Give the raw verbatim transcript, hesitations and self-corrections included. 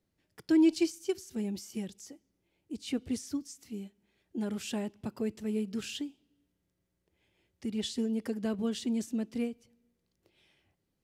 кто нечестив в своем сердце и чье присутствие нарушает покой твоей души. Ты решил никогда больше не смотреть